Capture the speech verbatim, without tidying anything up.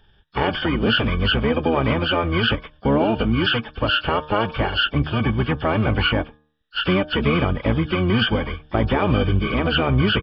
Ad-free listening is available on Amazon Music, or all the music plus top podcasts included with your Prime membership. Stay up to date on everything newsworthy by downloading the Amazon Music